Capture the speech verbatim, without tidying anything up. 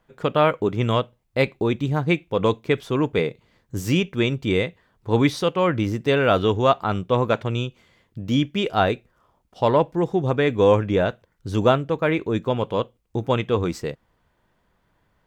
অধ্যক্ষতাৰ অধীনত এক ঐতিহাসিক পদক্ষেপ স্বৰূপে জি টুৱেণ্টিয়ে ভৱিষ্যতৰ ডিজিটেল ৰাজহুৱা আন্তঃগাঁথনি ডিপিআইক ফলপ্ৰসূভাৱে গঢ় দিয়াত যুগান্তকাৰী ঐকমতত উপনীত হৈছে